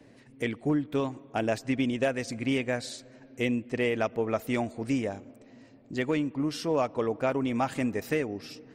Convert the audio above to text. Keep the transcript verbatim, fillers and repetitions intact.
el culto a las divinidades griegas entre la población judía. Llegó incluso a colocar una imagen de Zeus